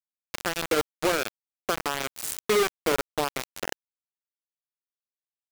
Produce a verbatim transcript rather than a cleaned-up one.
kind of work from a spiritual point of view.